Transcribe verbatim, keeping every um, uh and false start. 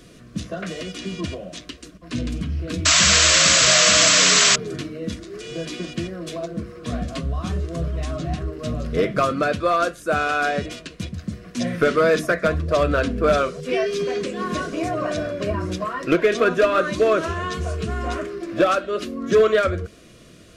Sunday, Super Bowl. The severe weather threat. A live look now at Amarillo. Here comes my broadside. February second, two thousand twelve. We are expecting severe weather. We have live. Looking for George Bush. George Bush Junior